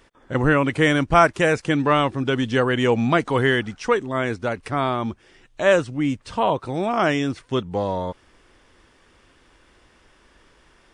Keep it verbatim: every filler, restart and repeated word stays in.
And we're here on the K and M Podcast. Ken Brown from W G R Radio. Michael here at Detroit Lions dot com as we talk Lions football.